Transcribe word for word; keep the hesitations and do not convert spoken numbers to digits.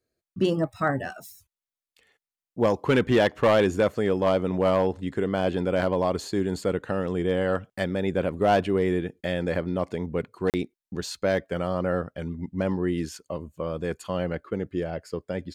being a part of? Well, Quinnipiac Pride is definitely alive and well. You could imagine that I have a lot of students that are currently there and many that have graduated, and they have nothing but great respect and honor and memories of uh, their time at Quinnipiac. So thank you